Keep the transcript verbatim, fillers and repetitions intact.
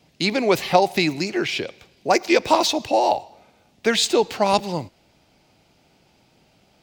Even with healthy leadership, like the Apostle Paul, there's still problem.